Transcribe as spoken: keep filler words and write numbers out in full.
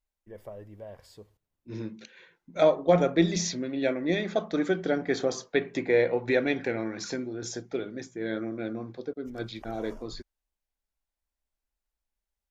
fare diverso. Mhm. Ah, guarda, bellissimo Emiliano, mi hai fatto riflettere anche su aspetti che ovviamente non essendo del settore del mestiere non, non potevo immaginare così